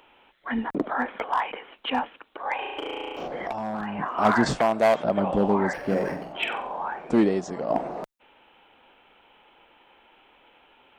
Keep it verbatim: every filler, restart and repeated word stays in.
when the first light is just breaking. Um, I just found out that my brother was gay three days ago.